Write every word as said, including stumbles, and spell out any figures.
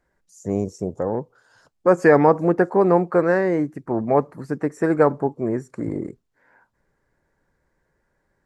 Sim, sim. Então, tipo assim, é uma moto muito econômica, né? E, tipo, moto, você tem que se ligar um pouco nisso, que